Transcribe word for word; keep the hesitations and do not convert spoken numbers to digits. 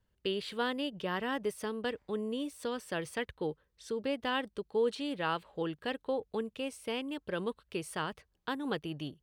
पेशवा ने ग्यारह दिसंबर उन्नीस सौ सड़सठ को सूबेदार तुकोजी राव होल्कर को उनके सैन्य प्रमुख के साथ अनुमति दी।